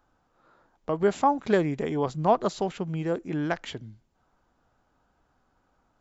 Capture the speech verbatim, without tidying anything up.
But we found clearly that IT was not A social media election